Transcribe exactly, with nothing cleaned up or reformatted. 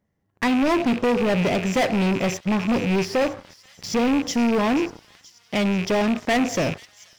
I know people who have the exact name as Mahmood Yusof, Zeng Shouyin, and John Fraser.